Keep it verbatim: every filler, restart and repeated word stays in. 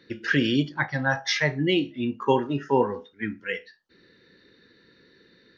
eu pryd ac yna trefnu ein cwrdd i ffwrdd rhywbryd.